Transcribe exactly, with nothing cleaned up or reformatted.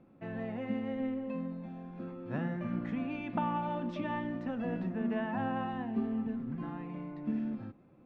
Then creep out gentle at the dead of night.